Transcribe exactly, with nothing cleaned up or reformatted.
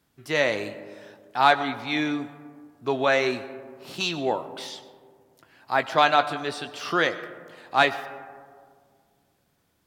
Today, I review the way He works. I try not to miss a trick. I